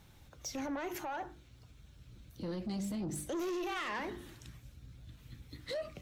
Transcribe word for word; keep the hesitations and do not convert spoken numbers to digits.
It's not my fault. You like nice things. Yeah.